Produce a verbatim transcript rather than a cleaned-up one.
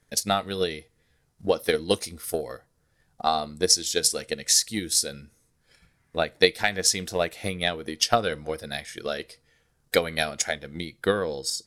It's not really what they're looking for. Um, this is just like an excuse, and like they kind of seem to like hang out with each other more than actually like going out and trying to meet girls.